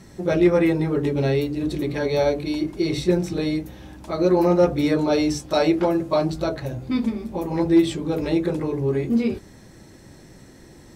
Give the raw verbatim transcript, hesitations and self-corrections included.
पहली बार इन्नी वड्डी बनाई जिस लिखा गया कि एशियंस ਲਈ अगर उन्होंने बी एम आई सताई पॉइंट पाँच तक है और उन्होंने शुगर नहीं कंट्रोल हो रही